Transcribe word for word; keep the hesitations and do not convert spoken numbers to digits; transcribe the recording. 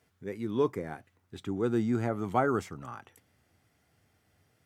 that you look at as to whether you have the virus or not.